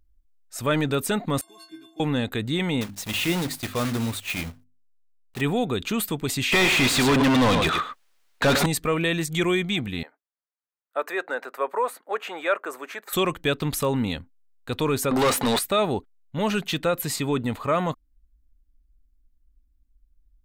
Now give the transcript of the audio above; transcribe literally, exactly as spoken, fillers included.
С вами доцент Московской духовной академии, священник Стефан де Мусчи. Тревога – чувство, посещающее сегодня многих. Как с ней справлялись герои Библии? Ответ на этот вопрос очень ярко звучит в сорок пятом псалме, который, согласно уставу, может читаться сегодня в храмах